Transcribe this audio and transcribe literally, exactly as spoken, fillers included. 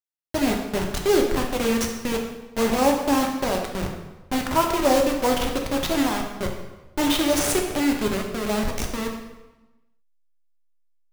The two Cavaliers' feet were well fast also, and caught away before she could touch her master, and she was sick and bitter for that experience.